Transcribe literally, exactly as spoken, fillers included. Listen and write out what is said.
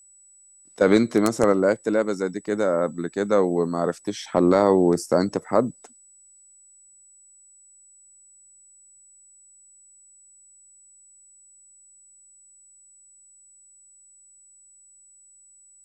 طب انت مثلا لعبت لعبة زي دي كده قبل كده وما عرفتش حلها واستعنت بحد؟